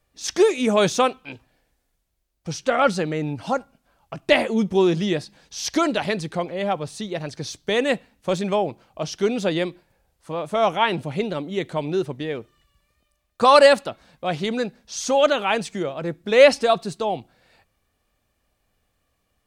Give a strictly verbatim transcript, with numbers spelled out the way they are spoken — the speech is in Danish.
sky i horisonten på størrelse med en hånd. Og da udbrød Elias, skynd dig hen til kong Ahab og sig, at han skal spænde for sin vogn og skynde sig hjem, for, før regn forhindrer ham i at komme ned fra bjerget. Kort efter var himlen sorte regnskyer, og det blæste op til storm.